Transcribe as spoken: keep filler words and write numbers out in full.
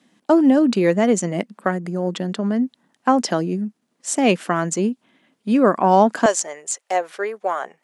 "Oh, no, dear, that isn't it," cried the old gentleman. "I'll tell you. Say, Phronsie, you are all cousins, every one."